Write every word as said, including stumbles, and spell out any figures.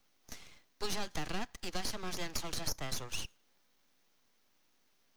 Puja al terrat i baixa amb els llençols estesos.